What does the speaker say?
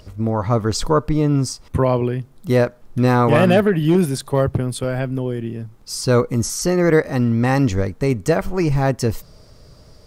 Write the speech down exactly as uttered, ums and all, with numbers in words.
more hover scorpions. Probably. Yep. Now, yeah, um, I never used the scorpion, so I have no idea. So Incinerator and Mandrake, they definitely had to